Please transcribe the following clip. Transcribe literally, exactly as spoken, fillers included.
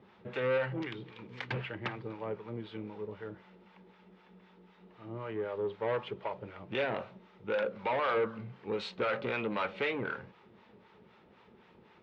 There. Let me put your hands in the light, but let me zoom a little here. Oh yeah, those barbs are popping out. Yeah, that barb was stuck into my finger.